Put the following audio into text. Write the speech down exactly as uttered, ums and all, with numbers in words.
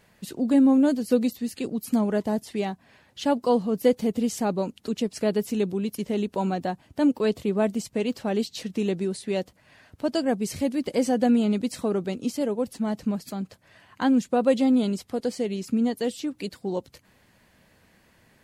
ის უგემოვნოდ ზოგისთვის კი უცნაურად აცვია. შავ კოლჰოძე თეთრი საბო, ტუჩებს გადაცილებული წითელი პომადა და მკვეთრი ვარდისფერი თვალის ჩრდილები უსვიათ. ფოტოგრაფის ხედვით ეს ადამიანები ცხოვრობენ ისე როგორც მათ მოსწონთ. ანუშ ბაბაჯანიანის ფოტოსერიის მინაწერში ვკითხულობთ.